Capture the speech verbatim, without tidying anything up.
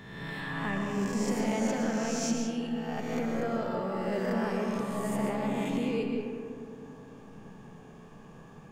आणि दुसऱ्यांच्या बनवायची अत्यंत वेलकम आहे. तुम्हाला सगळ्यांना कुठली